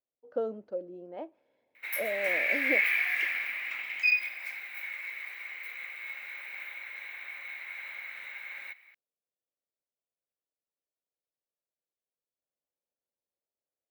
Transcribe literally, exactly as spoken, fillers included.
canto ali, né. Eh